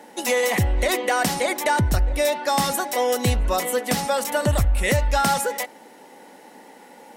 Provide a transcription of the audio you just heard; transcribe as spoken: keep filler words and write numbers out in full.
ਏਡਾ ਏਡਾ ਧੱਕੇ ਕਾਸ ਤੋਂ ਨੀ ਪਰਸ ਚ ਪਿਸਟਲ ਰੱਖੇ ਕਾਸ